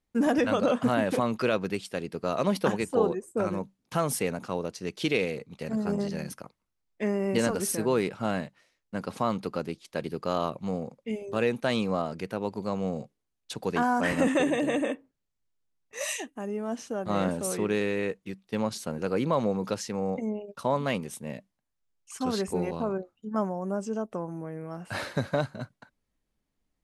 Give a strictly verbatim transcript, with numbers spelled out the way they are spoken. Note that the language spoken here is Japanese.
なるほど。なんか、はい、ファンクラブできたりとか、あの人もあ、結そう構、です、そうあです。の、端正な顔立ちで綺麗みたいな感じじゃないですか。えー、で、なんそうかですよね。すごい、はい、なんかファンとかできたりとか、もえう、バレンタインは下駄箱がもう、チョコでいっあぱいになってるみたいな。ーありましたね、はい、そうそいう。れ言ってましたね。だから今も昔えもー変わんないんですね、女子そうですね。多校は。分今も同じだと思います。